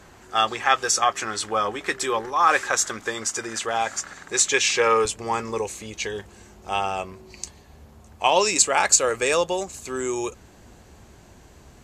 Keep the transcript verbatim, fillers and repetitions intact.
uh, we have this option as well. We could do a lot of custom things to these racks. This just shows one little feature. Um, all these racks are available through